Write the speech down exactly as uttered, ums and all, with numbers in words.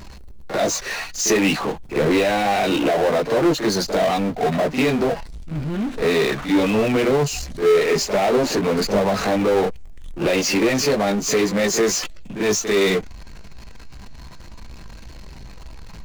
Se dijo que había laboratorios que se estaban combatiendo, uh-huh. eh, dio números de estados en donde está bajando la incidencia, van seis meses desde